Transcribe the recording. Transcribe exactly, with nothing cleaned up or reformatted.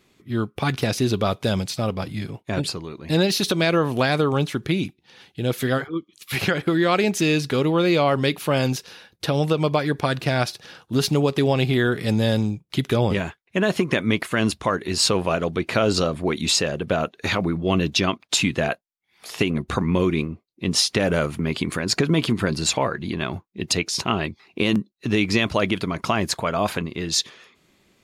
your podcast is about them. It's not about you. Absolutely. And, and then it's just a matter of lather, rinse, repeat. You know, figure out who, figure out who your audience is, go to where they are, make friends, tell them about your podcast, listen to what they want to hear, and then keep going. Yeah. And I think that make friends part is so vital because of what you said about how we want to jump to that thing of promoting instead of making friends, because making friends is hard. You know, it takes time. And the example I give to my clients quite often is